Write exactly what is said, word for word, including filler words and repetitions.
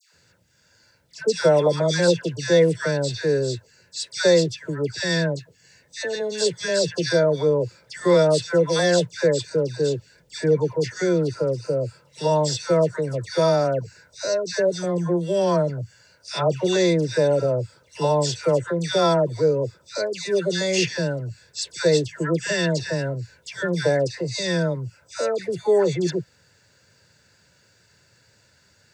Title of my message today, friends, is Space to Repent. And in this message, I will throw out several aspects of this biblical truth of the long-suffering of God. Uh, that number one, I believe that a long-suffering God will uh, give a nation space to repent and turn back to Him uh, before He